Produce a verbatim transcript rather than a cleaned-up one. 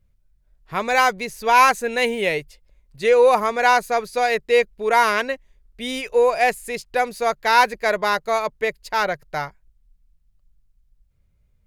हमरा विश्वास नहि अछि जे ओ हमरा सबसँ एतेक पुरान पी.ओ.एस. सिस्टमसँ काज करबा क अपेक्षा रखताह।